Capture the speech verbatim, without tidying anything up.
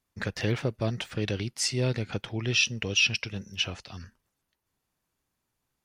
Den Cartellverband Fredericia der katholischen deutschen Studentenschaft an.